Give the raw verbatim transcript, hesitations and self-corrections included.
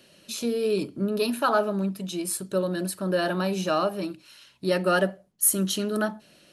gente- ninguém falava muito disso, pelo menos quando eu era mais jovem, e agora sentindo na